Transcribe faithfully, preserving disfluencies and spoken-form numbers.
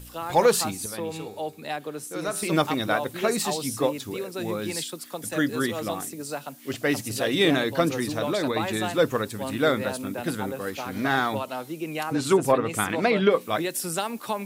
policies of any sort. There was absolutely nothing of that. The closest you got to it was the pre-brief line, which basically say, you know, countries had low wages, low productivity, low investment because of immigration. Now, this is all part of a plan. It may look like